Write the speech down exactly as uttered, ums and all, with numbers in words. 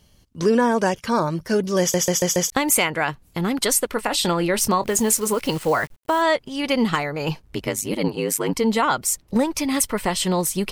Blue Nile dot com, code LIST. I'm Sandra, and I'm just the professional your small business was looking for. But you didn't hire me because you didn't use LinkedIn Jobs. LinkedIn has professionals you